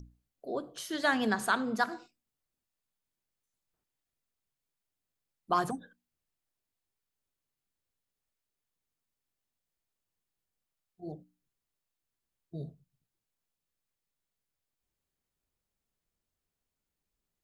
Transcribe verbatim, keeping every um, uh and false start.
고추장이나 쌈장? 맞아? 어, 어.